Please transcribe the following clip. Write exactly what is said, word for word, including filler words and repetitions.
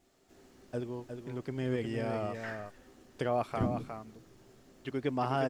algo, algo en lo que me vería trabajando. trabajando. Yo creo que más,